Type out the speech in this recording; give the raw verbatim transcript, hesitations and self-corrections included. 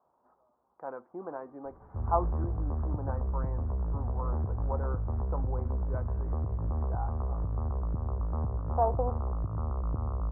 kind of humanizing. Like, how do you humanize brands through words? Like, what are some ways you actually achieve that? So I think